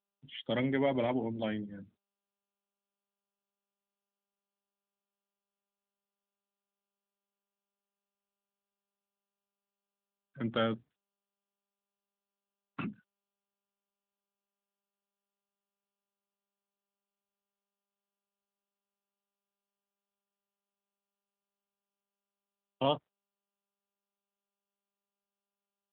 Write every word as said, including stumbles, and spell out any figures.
الشطرنج بقى بلعبه اونلاين يعني. انت اه